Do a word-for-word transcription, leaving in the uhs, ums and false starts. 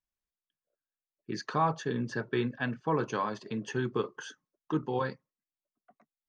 His cartoons have been anthologized in two books, Good Boy!